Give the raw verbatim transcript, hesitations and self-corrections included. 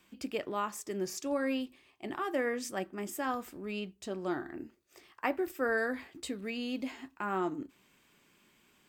to get lost in the story, and others, like myself, read to learn. I prefer to read um,